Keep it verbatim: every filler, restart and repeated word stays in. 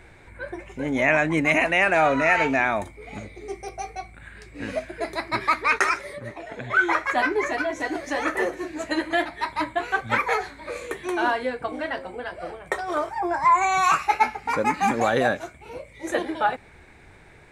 Nhẹ nhẹ làm gì né né đâu, né đừng nào. Sỉnh sỉnh sỉnh sỉnh sỉnh. Ờ giờ cũng cái nào cũng cái nào cũng cái nào. Sỉnh quậy rồi. Sỉnh quậy.